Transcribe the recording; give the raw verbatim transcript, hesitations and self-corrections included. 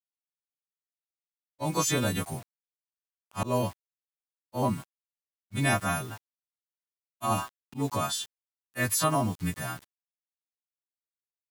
Onko siellä joku? Haloo? On. Minä täällä. Ah, Lukas. Et sanonut mitään.